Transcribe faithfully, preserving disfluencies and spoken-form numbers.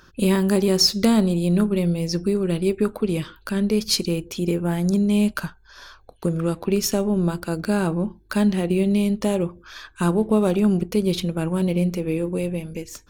Ihanga rya Sudan riine oburemeezi bw'eibura ry'ebyokurya kandi eki kireetiire banyine eka kugumirwa kuriisa ab'omu maka gaabo kandi hariyo n'entaro ahabw'okuba bari omu butegetsi nibarwanira entebe y'obwebembezi.